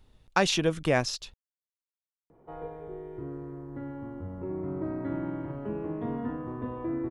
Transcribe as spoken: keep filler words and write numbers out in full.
I should have guessed.